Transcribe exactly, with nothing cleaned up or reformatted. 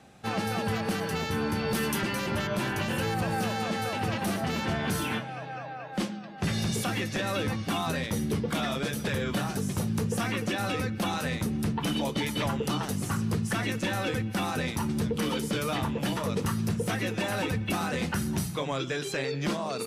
Psychedelic party, cada vez te vas. Psychedelic party, un poquito más. Psychedelic party, tú eres el amor. Psychedelic party, como el del Señor.